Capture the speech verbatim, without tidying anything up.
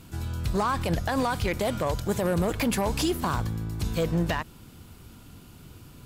Lock and unlock your deadbolt with a remote control key fob. Hidden back